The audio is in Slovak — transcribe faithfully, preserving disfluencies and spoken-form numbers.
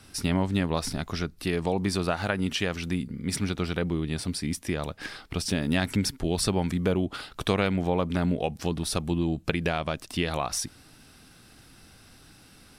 snemovne vlastne akože tie voľby zo zahraničia vždy, myslím, že to žrebujú, nie som si istý, ale proste nejakým spôsobom vyberú, ktorému volebnému obvodu sa budú pridávať tie hlasy.